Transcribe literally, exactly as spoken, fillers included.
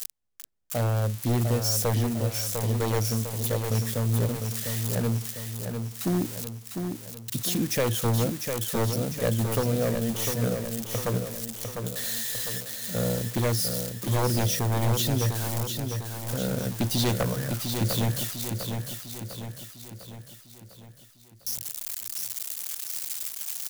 Ee, bir de stajım var. Onu da yazın yapmayı planlıyorum. Yani yani bu bu iki üç ay sonra üç ay sonra yani diplomayı almayı düşünüyorum. Bakalım bakalım. Ee, biraz zor geçiyor benim için de. Ee, bitecek ama bitecek bitecek bitecek bitecek bitecek.